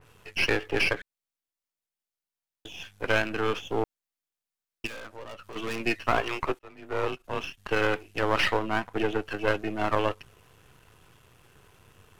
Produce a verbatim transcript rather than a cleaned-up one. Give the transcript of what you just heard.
sértések rendről szól vonatkozó indítványunkat, amivel azt javasolnánk, hogy az ötezer dinár alatt